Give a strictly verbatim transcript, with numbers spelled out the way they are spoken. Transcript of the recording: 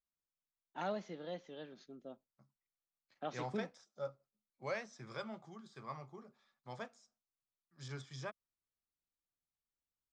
Ah ouais, c'est vrai, c'est vrai, je me souviens de ça. Alors Et c'est en cool. fait, euh, ouais, c'est vraiment cool, c'est vraiment cool. Mais en fait, je suis jamais